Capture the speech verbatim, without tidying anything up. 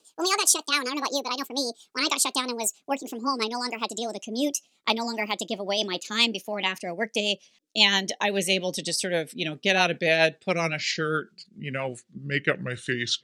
When we all got shut down, I don't know about you, but I know for me, when I got shut down and was working from home, I no longer had to deal with a commute. I no longer had to give away my time before and after a workday. And I was able to just sort of, you know, get out of bed, put on a shirt, you know, make up my face,